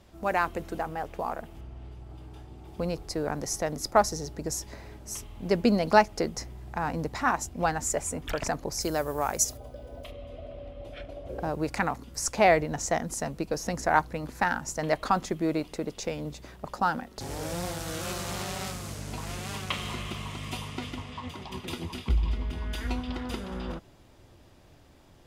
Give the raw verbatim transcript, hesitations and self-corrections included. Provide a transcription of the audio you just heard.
What happened to that meltwater? We need to understand these processes because they've been neglected uh, in the past when assessing, for example, sea level rise. Uh, we're kind of scared in a sense and because things are happening fast and they're contributing to the change of climate.